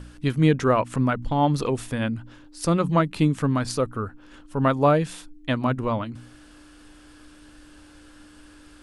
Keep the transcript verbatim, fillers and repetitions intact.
Give me a draught from thy palms, O Finn, son of my king, from my succor, for my life and my dwelling.